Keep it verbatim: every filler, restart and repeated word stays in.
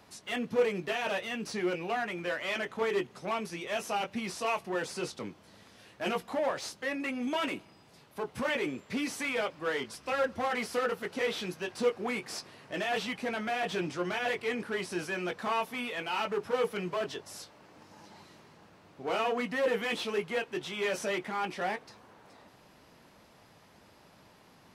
inputting data into and learning their antiquated, clumsy S I P software system. And of course, spending money for printing, P C upgrades, third-party certifications that took weeks, and as you can imagine, dramatic increases in the coffee and ibuprofen budgets. Well, we did eventually get the G S A contract.